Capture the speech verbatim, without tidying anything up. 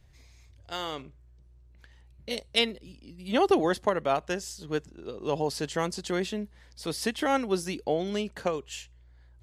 Um, and, and you know what the worst part about this with the whole Citron situation? So Citron was the only coach